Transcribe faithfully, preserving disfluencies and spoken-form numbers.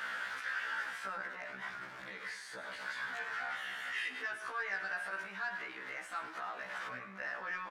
för dem. Exakt. Jag skojar bara för att vi hade ju det samtalet och, inte, och